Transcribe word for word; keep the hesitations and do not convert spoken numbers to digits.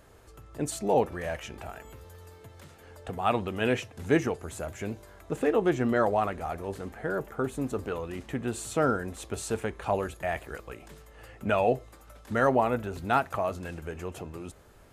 and slowed reaction time. To model diminished visual perception, the Phaetal Vision marijuana goggles impair a person's ability to discern specific colors accurately. No, marijuana does not cause an individual to lose